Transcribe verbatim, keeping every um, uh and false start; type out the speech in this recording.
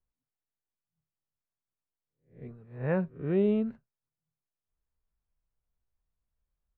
Green.